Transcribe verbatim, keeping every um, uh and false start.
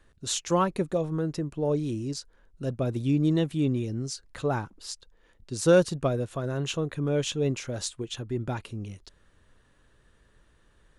The strike of government employees, led by the Union of Unions, collapsed, deserted by the financial and commercial interest which had been backing it.